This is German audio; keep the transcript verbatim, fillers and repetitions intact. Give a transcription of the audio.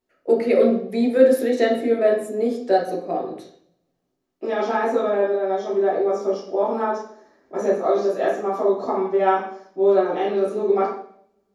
Okay, und wie würdest du dich denn fühlen, wenn es nicht dazu kommt? Ja, scheiße, weil er dann schon wieder irgendwas versprochen hat, was jetzt auch nicht das erste Mal vorgekommen wäre, wo dann am Ende das nur gemacht